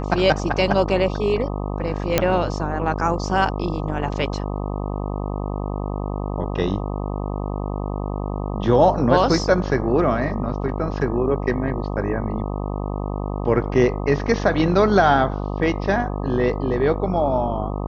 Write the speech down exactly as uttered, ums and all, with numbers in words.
Si, si tengo que elegir, prefiero saber la causa y no la fecha. Ok. Yo no ¿Vos? estoy tan seguro, ¿eh? No estoy tan seguro qué me gustaría a mí. Porque es que sabiendo la fecha, le, le veo como